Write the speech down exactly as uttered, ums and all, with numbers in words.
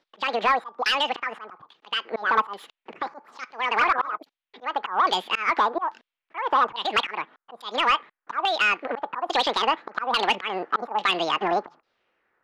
Johnny Gaudreau, he said the Islanders, which I thought was fun. Like, that made so much sense. Shocked the world around. You went to Columbus. Uh, okay, you know, I always say on Twitter, here's Mike Commodore. He said, you know what? Calgary, uh, with the COVID situation in Canada, and Calgary having the worst barn, in, uh, the worst barn in the, uh, in the league,